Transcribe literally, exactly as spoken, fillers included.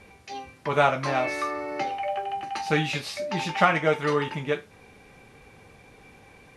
without a mess. So you should you should try to go through where you can get